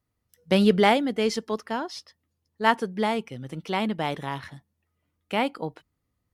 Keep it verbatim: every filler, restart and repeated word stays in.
Ben je blij met deze podcast? Laat het blijken met een kleine bijdrage. Kijk op